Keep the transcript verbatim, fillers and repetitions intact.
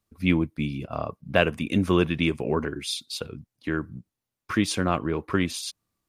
view would be uh, that of the invalidity of orders. So your priests are not real priests.